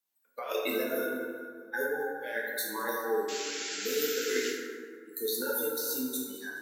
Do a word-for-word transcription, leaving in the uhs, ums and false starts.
About eleven, I walked back to my home, a little hurried, because nothing seemed to be happening.